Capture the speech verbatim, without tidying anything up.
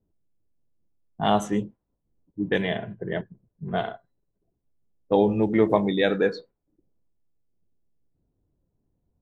Ah, sí, sí tenía, tenía una, todo un núcleo familiar de eso.